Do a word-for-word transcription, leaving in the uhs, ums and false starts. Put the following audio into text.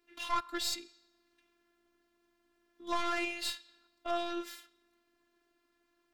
hypocrisy, lies of